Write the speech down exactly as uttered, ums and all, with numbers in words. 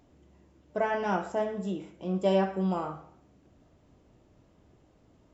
Pranav Sanjeev and Jayakumar